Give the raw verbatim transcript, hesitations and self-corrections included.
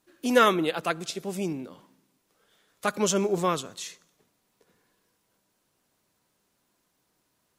i na mnie, a tak być nie powinno. Tak możemy uważać.